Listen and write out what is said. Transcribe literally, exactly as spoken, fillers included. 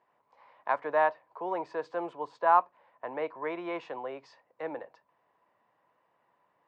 After that, cooling systems will stop and make radiation leaks imminent.